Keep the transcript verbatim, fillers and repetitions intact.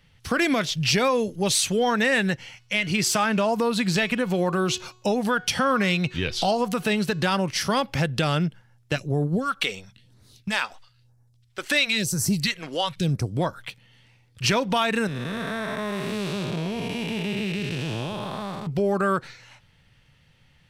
Pretty much Joe was sworn in and he signed all those executive orders overturning yes. all of the things that Donald Trump had done that were working. Now, the thing is, is he didn't want them to work. Joe Biden, border,